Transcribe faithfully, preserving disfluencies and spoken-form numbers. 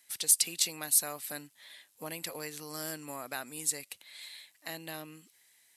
just teaching myself and wanting to always learn more about music. And um,